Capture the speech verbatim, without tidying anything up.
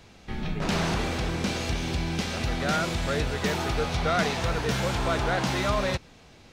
Number gun, Fraser gets a good start. He's going to be pushed by Grazioni.